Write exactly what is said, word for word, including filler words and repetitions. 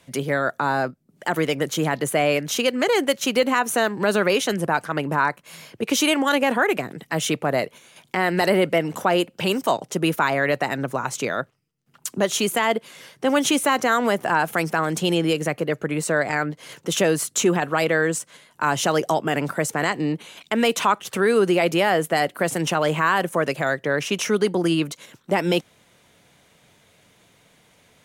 to hear uh, everything that she had to say. And she admitted that she did have some reservations about coming back because she didn't want to get hurt again, as she put it, and that it had been quite painful to be fired at the end of last year. But she said that when she sat down with uh, Frank Valentini, the executive producer, and the show's two head writers, uh, Shelley Altman and Chris Van Etten, and they talked through the ideas that Chris and Shelley had for the character, she truly believed that making